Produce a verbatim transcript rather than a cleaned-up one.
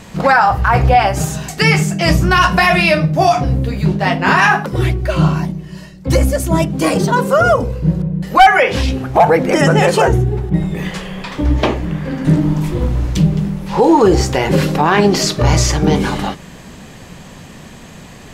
Well, I guess this is not very important to you then, huh? Oh my God, this is like deja vu. Where is she? Right there, there she is. Who is that fine specimen of a